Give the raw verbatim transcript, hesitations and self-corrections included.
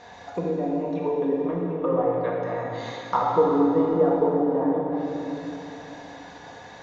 तो मिल जाएंगे कि वो प्लेसमेंट भी प्रोवाइड करते हैं। आपको बोलते हैं कि आपको मिल जाएगा